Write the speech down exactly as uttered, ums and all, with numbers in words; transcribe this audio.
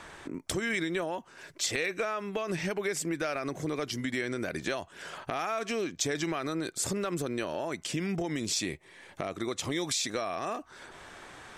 토요일은요, 제가 한번 해보겠습니다라는 코너가 준비되어 있는 날이죠. 아주 재주 많은 선남선녀 김보민 씨, 아, 그리고 정혁 씨가